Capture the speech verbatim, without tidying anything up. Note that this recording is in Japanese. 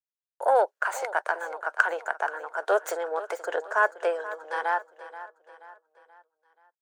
を貸し方なのか借り方なのかどっちに持ってくるかっていうのを習って